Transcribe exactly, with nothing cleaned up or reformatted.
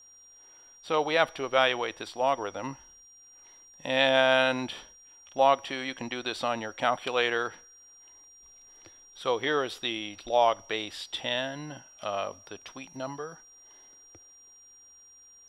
So we have to evaluate this logarithm. And log two, you can do this on your calculator. So here is the log base ten of the tweet number.